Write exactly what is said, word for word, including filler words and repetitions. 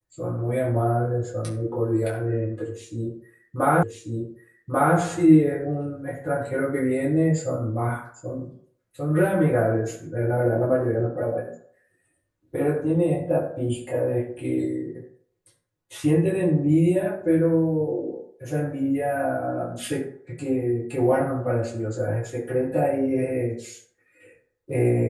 Son muy amables, son muy cordiales entre sí. Más, sí, más si es un extranjero que viene, son más, son, son re amigables, la verdad, la mayoría de los paraguayos. Pero tiene esta pizca de que sienten envidia, pero esa envidia se- que, que guardan para sí, o sea, es secreta y es,